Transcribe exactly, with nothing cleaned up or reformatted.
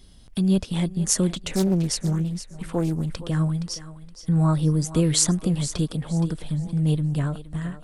And yet he had been so determined this morning, before he went to Gowans, and while he was there something had taken hold of him and made him gallop back.